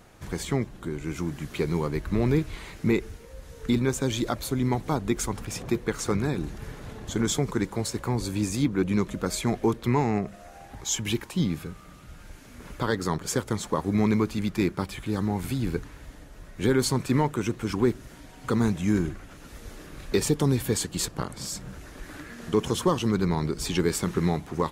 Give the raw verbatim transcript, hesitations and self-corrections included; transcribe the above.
l'impression que je joue du piano avec mon nez, mais il ne s'agit absolument pas d'excentricité personnelle. Ce ne sont que les conséquences visibles d'une occupation hautement subjective. Par exemple, certains soirs où mon émotivité est particulièrement vive, j'ai le sentiment que je peux jouer comme un dieu. Et c'est en effet ce qui se passe. D'autres soirs, je me demande si je vais simplement pouvoir